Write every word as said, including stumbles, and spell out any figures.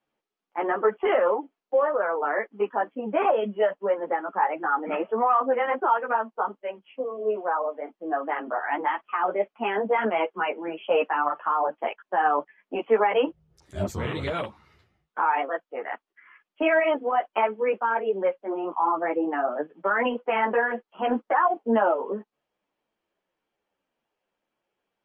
And number two, spoiler alert, because he did just win the Democratic nomination, we're also going to talk about something truly relevant to November, and that's how this pandemic might reshape our politics. So, you two ready? Absolutely. Ready to go. All right, let's do this. Here is what everybody listening already knows. Bernie Sanders himself knows